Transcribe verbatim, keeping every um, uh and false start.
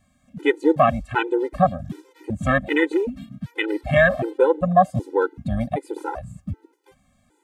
gives your body time to recover, conserve energy, and repair and build the muscles work during exercise.